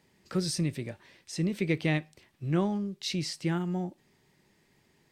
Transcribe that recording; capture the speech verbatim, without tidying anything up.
Cosa significa? Significa che non ci stiamo